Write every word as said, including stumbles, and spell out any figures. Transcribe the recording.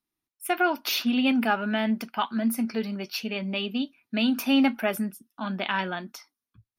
Several Chilean government departments, including the Chilean Navy, maintain a presence on the island.